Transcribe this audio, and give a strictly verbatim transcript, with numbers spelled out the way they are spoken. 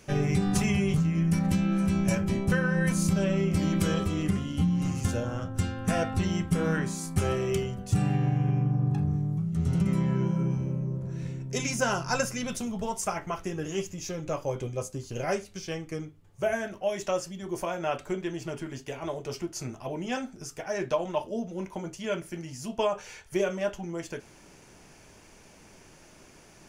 Hey to you, happy birthday, liebe Elisa, happy birthday to you. Elisa, alles Liebe zum Geburtstag, mach dir einen richtig schönen Tag heute und lass dich reich beschenken. Wenn euch das Video gefallen hat, könnt ihr mich natürlich gerne unterstützen. Abonnieren ist geil, Daumen nach oben und kommentieren finde ich super. Wer mehr tun möchte...